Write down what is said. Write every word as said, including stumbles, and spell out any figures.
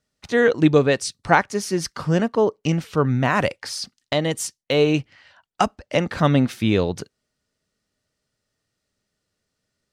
Doctor Leibovitz practices clinical informatics, and it's a up-and-coming field.